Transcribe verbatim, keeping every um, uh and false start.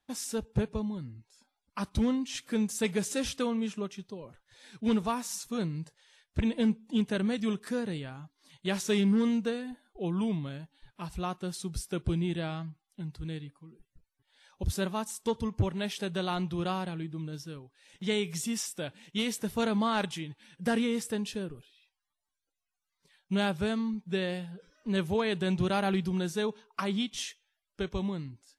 lasă pe pământ. Atunci când se găsește un mijlocitor, un vas sfânt, prin intermediul căreia ea să inunde o lume aflată sub stăpânirea întunericului. Observați, totul pornește de la îndurarea lui Dumnezeu. Ea există, ea este fără margini, dar ea este în ceruri. Noi avem de nevoie de îndurarea lui Dumnezeu aici, pe pământ.